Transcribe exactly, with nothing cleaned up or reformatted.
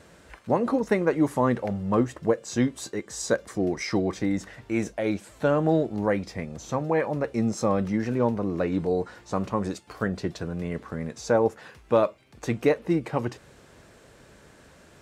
One cool thing that you'll find on most wetsuits, except for shorties, is a thermal rating. Somewhere on the inside, usually on the label, sometimes it's printed to the neoprene itself, but to get the cover